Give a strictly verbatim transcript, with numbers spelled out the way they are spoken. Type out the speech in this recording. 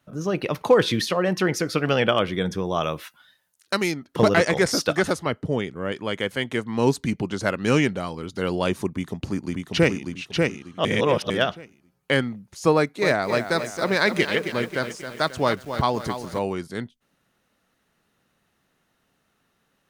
This is like, of course, you start entering six hundred million dollars, you get into a lot of. I mean, but I, I guess that's, I guess that's my point, right? Like, I think if most people just had a million dollars, their life would be completely, be completely changed. changed. Oh, and, little stuff, yeah. And so, like, yeah, like, yeah, like that's. Like, I mean, I get I mean, it. I get like, it. That's, that's that's why that's politics, politics is always in.